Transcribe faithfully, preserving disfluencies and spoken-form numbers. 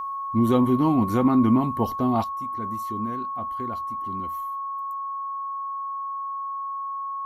Nous en venons aux amendements portant article additionnel après l'article neuf.